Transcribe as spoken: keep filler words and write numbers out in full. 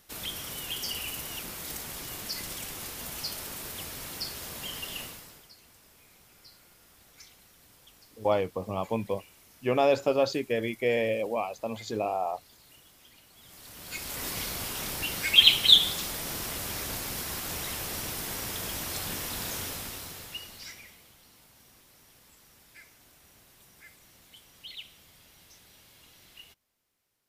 Guay, pues me la apunto. Yo una de estas así que vi que... Guau, esta no sé si la...